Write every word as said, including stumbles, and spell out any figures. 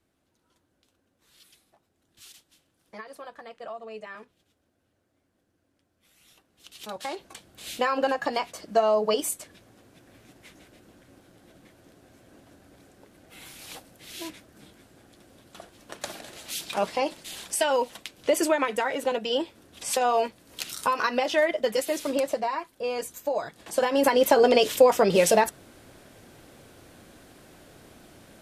And I just want to connect it all the way down. Okay. Now I'm going to connect the waist. Okay. So this is where my dart is going to be. So um, I measured the distance from here to that is four. So that means I need to eliminate four from here. So that's